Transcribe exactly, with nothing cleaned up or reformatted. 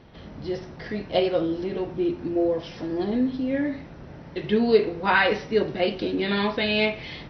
just create a little bit more fun here. Do it while it's still baking, you know what I'm saying?